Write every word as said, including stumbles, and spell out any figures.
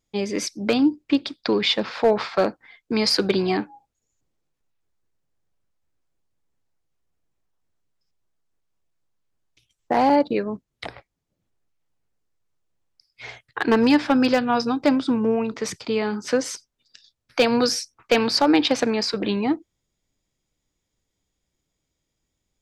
meses, bem piquitucha, fofa, minha sobrinha. Sério? Na minha família, nós não temos muitas crianças. Temos, temos somente essa minha sobrinha.